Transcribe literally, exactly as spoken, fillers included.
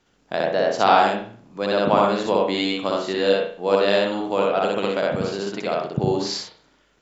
At that time, when the appointments were being considered, were there no other qualified persons to take up the post?